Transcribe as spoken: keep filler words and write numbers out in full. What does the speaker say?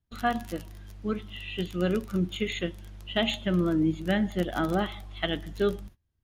Харҵар, урҭ шәызларықәымчыша шәашьҭамлан, избанзар Аллаҳ дҳаракӡоуп.